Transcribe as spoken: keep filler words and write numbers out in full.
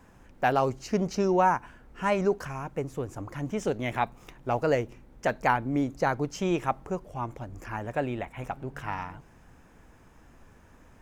แต่เราชื่นชื่อว่าให้ลูกค้าเป็นส่วนสำคัญที่สุดไงครับเราก็เลยจัดการมีจากุชิครับเพื่อความผ่อนคลายและก็รีแลกซ์ให้กับลูกค้า